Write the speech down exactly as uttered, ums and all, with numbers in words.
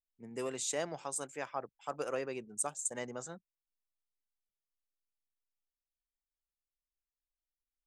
من دول الشام وحصل فيها حرب حرب قريبة جدا، صح؟ السنة دي مثلا.